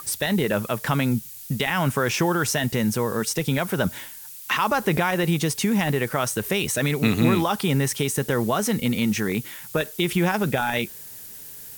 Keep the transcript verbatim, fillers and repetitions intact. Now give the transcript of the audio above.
suspended, of, of coming down for a shorter sentence or, or sticking up for them. How about the guy that he just two-handed across the face? I mean, mm-hmm. we're lucky in this case that there wasn't an injury, but if you have a guy